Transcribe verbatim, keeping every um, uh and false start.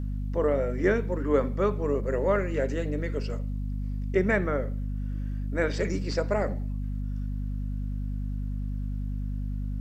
pour vieux, pour jouer un peu, pour, pour voir, il n'y a rien de mieux que ça. Et même, même celui qui s'apprend.